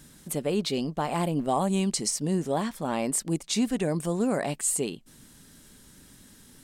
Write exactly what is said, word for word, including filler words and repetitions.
of aging by adding volume to smooth laugh lines with Juvederm Volure X C.